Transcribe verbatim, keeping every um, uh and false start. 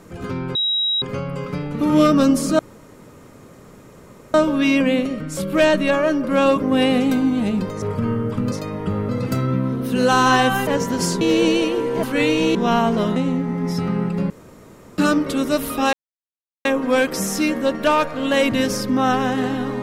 Woman so weary, spread your unbroken wings. Fly as the sea, free wallowings. Come to the fireworks, see the dark lady smile.